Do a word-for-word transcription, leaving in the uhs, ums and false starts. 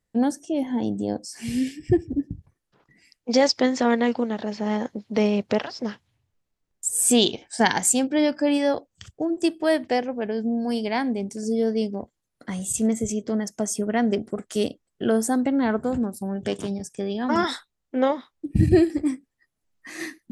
Unos que, ay Dios. ¿Ya has pensado en alguna raza de perros? No. Sí, o sea, siempre yo he querido un tipo de perro, pero es muy grande. Entonces yo digo, ay, sí necesito un espacio grande porque los San Bernardos no son muy pequeños, que Ah, digamos. no.